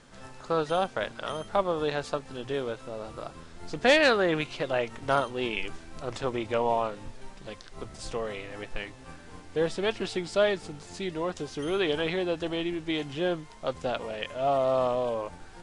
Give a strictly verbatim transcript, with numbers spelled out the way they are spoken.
closed off right now. It probably has something to do with blah blah blah. So apparently we can like not leave until we go on like with the story and everything. There are some interesting sights to see north of Cerulean, and I hear that there may even be a gym up that way. Oh,